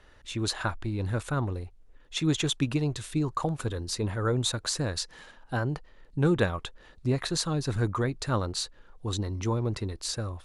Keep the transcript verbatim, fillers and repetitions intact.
She was happy in her family. She was just beginning to feel confidence in her own success, and, no doubt, the exercise of her great talents was an enjoyment in itself.